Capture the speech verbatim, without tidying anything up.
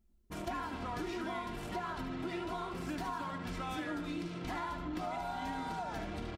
We won't stop, we won't stop till we have more.